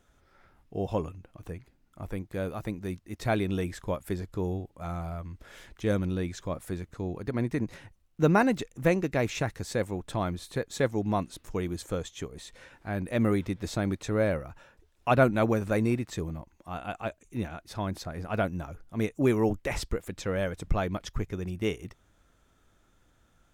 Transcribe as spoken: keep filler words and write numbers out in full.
or Holland, I think. I think uh, I think the Italian league's quite physical. Um, German league's quite physical. I mean, it didn't. The manager Wenger gave Xhaka several times, t- several months before he was first choice, and Emery did the same with Torreira. I don't know whether they needed to or not. I, I, you know, it's hindsight. I don't know. I mean, we were all desperate for Torreira to play much quicker than he did.